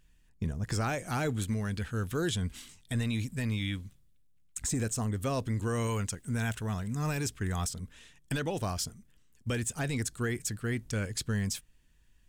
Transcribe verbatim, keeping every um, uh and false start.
you know, because I, I was more into her version. And then you then you see that song develop and grow, and it's like, and then after a while, like, no, that is pretty awesome. And they're both awesome. But it's I think it's great. It's a great uh, experience.